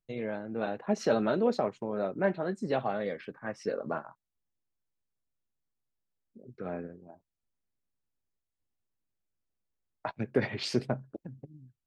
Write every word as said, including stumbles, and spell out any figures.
艺人，对，他写了蛮多小说的，《漫长的季节》好像也是他写的吧？对对对，对，是的。